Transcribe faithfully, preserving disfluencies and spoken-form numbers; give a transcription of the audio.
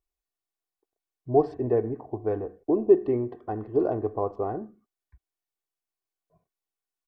Muss in der Mikrowelle unbedingt ein Grill eingebaut sein?